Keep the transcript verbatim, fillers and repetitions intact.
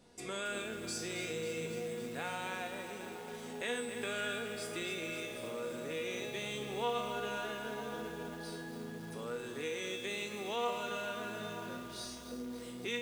Mercy, I am thirsty for living waters, for living waters.